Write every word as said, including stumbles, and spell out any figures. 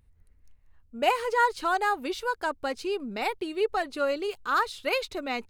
બે હજાર છના વિશ્વ કપ પછી મેં ટીવી પર જોયેલી આ શ્રેષ્ઠ મેચ છે.